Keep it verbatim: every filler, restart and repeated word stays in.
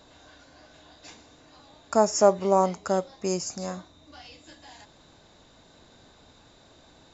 касабланка песня